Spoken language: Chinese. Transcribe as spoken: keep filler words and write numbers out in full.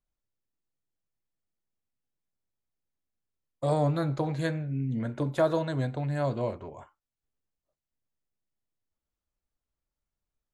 哦，那冬天你们东加州那边冬天要多少度啊？